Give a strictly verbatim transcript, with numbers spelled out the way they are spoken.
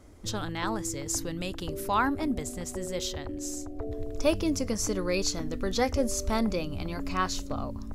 analysis when making farm and business decisions. Take into consideration the projected spending and your cash flow.